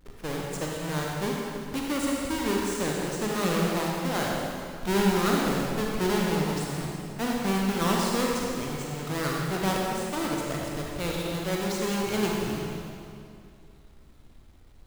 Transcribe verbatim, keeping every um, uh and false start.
For such an outfit, because of previous service in my own backyard, doing laundry for Peter Henderson, and finding all sorts of things in the ground without the slightest expectation of ever seeing anything.